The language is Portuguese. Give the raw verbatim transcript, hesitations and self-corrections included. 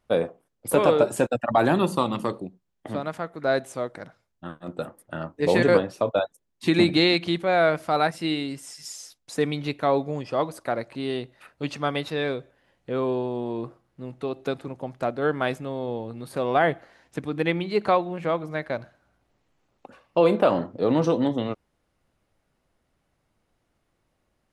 É. Você tá, tá- Pô, você tá trabalhando ou só na facu? só na faculdade só, cara. Ah, tá. Ah, Deixa bom eu demais, saudades. te liguei aqui pra falar se, se você me indicar alguns jogos, cara, que ultimamente eu, eu não tô tanto no computador, mas no, no celular. Você poderia me indicar alguns jogos, né, cara? Ou então, eu não, jo- não,